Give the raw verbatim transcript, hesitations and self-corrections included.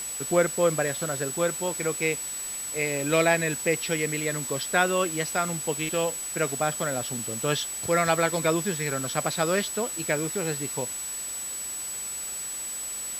el cuerpo, en varias zonas del cuerpo. Creo que eh, Lola en el pecho y Emilia en un costado, y ya estaban un poquito preocupadas con el asunto. Entonces fueron a hablar con Caduceus y dijeron, nos ha pasado esto, y Caduceus les dijo,